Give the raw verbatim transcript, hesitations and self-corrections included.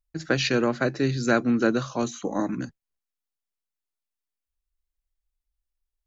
و شرافتش زبون زده خاص و عامه.